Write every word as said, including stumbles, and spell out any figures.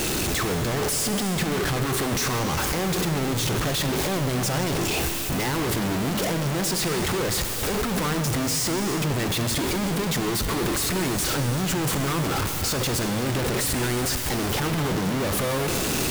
to adults seeking to recover from trauma and to manage depression and anxiety. Now with a unique and necessary twist, it provides these same interventions to individuals who have experienced unusual phenomena, such as a near-death experience, an encounter with a U F O,